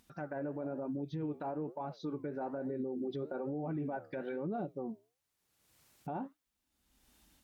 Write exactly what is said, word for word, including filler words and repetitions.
था डायलॉग बना था, मुझे उतारो पांच सौ रुपए ज्यादा ले लो, मुझे उतारो, वो वाली बात कर रहे हो ना तुम? हाँ